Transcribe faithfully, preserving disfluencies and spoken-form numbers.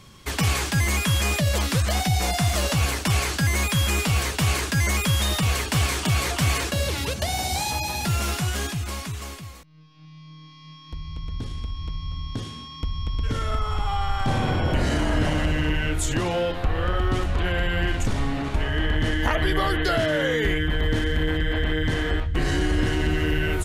It's your birthday today. Happy birthday!